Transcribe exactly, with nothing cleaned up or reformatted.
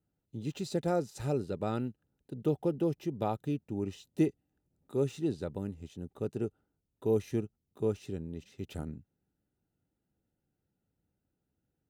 یہِ چھِ سٮ۪ٹھاہ سَہَل زبان تہٕ دۄہ کھۄتہٕ دۄہ چھِ باقٕے ٹوٗرِسٹ تہِ کٲشرِ زبٲنۍ ہیٚچھنہٕ خٲطرٕ کٲشُر کٲشرٮ۪ن نِش ہیٚچھان۔